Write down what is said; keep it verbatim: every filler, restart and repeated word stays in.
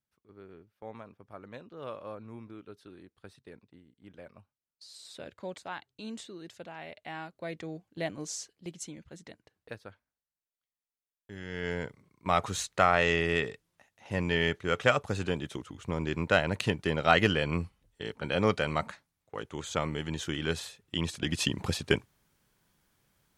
øh, formand for parlamentet, og nu midlertidig præsident i, i landet. Så et kort svar entydigt for dig, er Guaidó landets legitime præsident? Ja, tak. Øh, Markus, der øh, han øh, blev erklæret præsident i to tusind nitten, der anerkendte en række lande, øh, blandt andet Danmark, Guaidó som Venezuelas eneste legitime præsident.